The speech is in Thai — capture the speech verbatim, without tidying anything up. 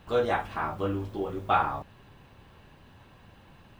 ก็อยากถามว่ารู้ตัวหรือเปล่า